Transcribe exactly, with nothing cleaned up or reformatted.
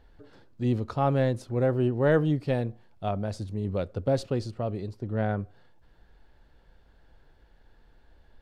leave a comment, whatever, wherever you can, uh, message me. But the best place is probably Instagram.